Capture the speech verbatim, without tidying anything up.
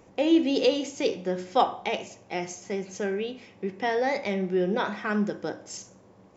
A V A said the fog acts as sensory repellent and will not harm the birds